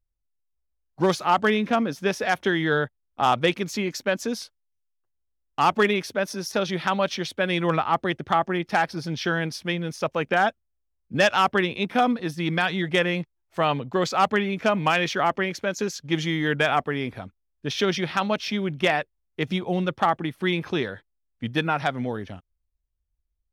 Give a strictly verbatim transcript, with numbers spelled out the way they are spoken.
Gross operating income is this after your uh, vacancy expenses. Operating expenses tells you how much you're spending in order to operate the property, taxes, insurance, maintenance, stuff like that. Net operating income is the amount you're getting from gross operating income minus your operating expenses, gives you your net operating income. This shows you how much you would get if you own the property free and clear, if you did not have a mortgage on it.